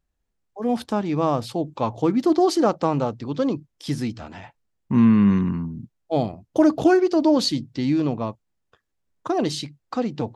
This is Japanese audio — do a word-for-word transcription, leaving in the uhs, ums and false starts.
このふたりは、そうか、恋人同士だったんだってことに気づいたね。うーん。うん。これ恋人同士っていうのが、かなりしっかりと